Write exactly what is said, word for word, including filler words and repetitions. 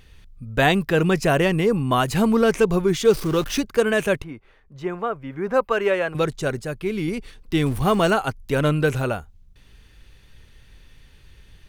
Bank कर्मचाऱ्याने माझ्या मुलाचं भविष्य सुरक्षित करण्यासाठी जेव्हा विविध पर्यायांवर चर्चा केली तेव्हा मला अत्यानंद झाला.